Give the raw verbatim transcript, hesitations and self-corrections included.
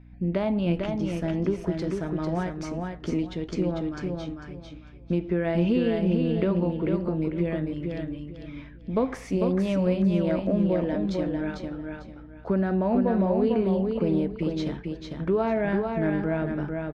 Ndani ya kijisanduku cha samawati kilichotiwa maji. Mipira hii ni midogo kuliko mipira mingine. Boksi yenyewe ni ya umbo la mraba. Kuna maumbo mawili kwenye picha, duara na mraba.